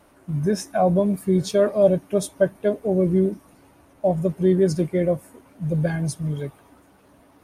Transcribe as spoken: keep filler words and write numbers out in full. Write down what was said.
This album featured a retrospective overview of the previous decade of the band's music.